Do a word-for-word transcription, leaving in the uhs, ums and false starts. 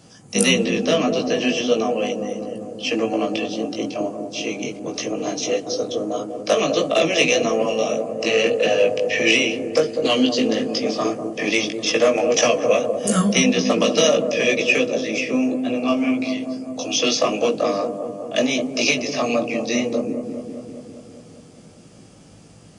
대대인 들다 아주 대주주도 나와 있네. 신호번호 주진 대정 시기 못해만 시에서나 당아도 아메리게 나와가 대 퓨리 남유진의 대상 퓨리 시라 먹고 잡아. 대인들 삼바다 퓨리 쳐다지 흉 하는 가면기 검수 상보다 아니 되게 이상만 윤재인도